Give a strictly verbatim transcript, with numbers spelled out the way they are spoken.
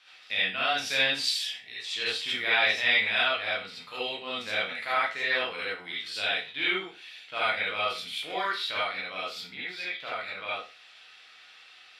and nonsense. It's just two guys hanging out, having some cold ones, having a cocktail, whatever we decide to do, talking about some sports, talking about some music, talking about